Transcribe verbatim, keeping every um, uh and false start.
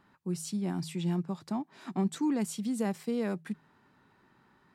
aussi un sujet important. En tout, la Ciivise a fait euh, plus